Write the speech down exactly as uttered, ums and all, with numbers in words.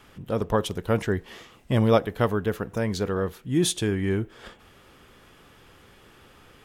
other parts of the country, and we like to cover different things that are of use to you.